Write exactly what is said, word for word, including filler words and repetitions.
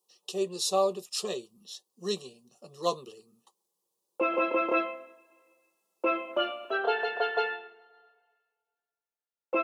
came the sound of trains, ringing and rumbling.